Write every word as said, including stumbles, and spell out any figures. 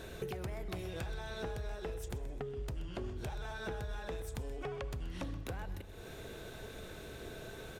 Get ready. La la la la, let's go. La la la la, let's go. Drop it.